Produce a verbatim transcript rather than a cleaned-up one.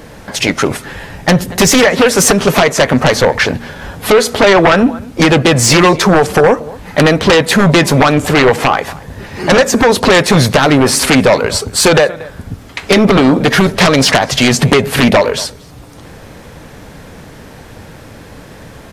That's G-proof. And to see that, here's the simplified second price auction. First player one either bids zero, two, or four, and then player two bids one, three, or five. And let's suppose player two's value is three dollars, so that in blue, the truth-telling strategy is to bid three dollars.